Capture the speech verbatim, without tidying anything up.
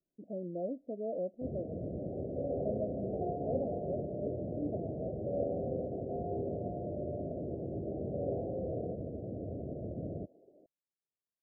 contain no sugar or preservatives, and may contain probiotics and prebiotics.